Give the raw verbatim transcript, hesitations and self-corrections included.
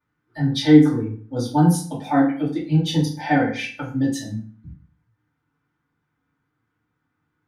Anchagli was once a part of the ancient parish of Mitton.